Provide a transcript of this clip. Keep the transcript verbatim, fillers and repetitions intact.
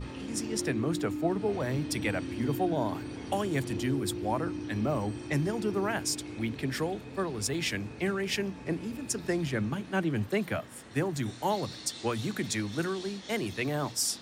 Easiest and most affordable way to get a beautiful lawn. All you have to do is water and mow, and they'll do the rest. Weed control, fertilization, aeration, and even some things you might not even think of. They'll do all of it, while you could do literally anything else.